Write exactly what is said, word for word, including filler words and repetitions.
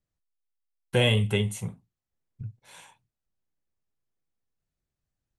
Tem, tem sim.